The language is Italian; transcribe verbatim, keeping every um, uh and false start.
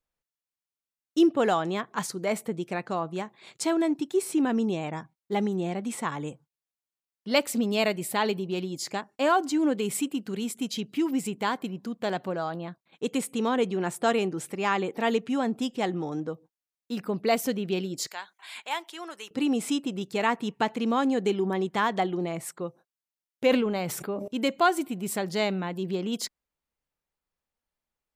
In Polonia, a sud-est di Cracovia, c'è un'antichissima miniera, la miniera di sale. L'ex miniera di sale di Wieliczka è oggi uno dei siti turistici più visitati di tutta la Polonia e testimone di una storia industriale tra le più antiche al mondo. Il complesso di Wieliczka è anche uno dei primi siti dichiarati patrimonio dell'umanità dall'UNESCO. Per l'UNESCO, i depositi di salgemma di Wieliczka